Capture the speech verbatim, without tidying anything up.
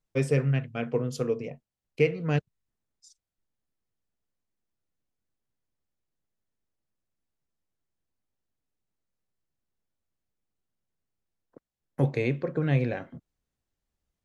puede ser un animal por un solo día. ¿Qué animal? Ok, porque un águila.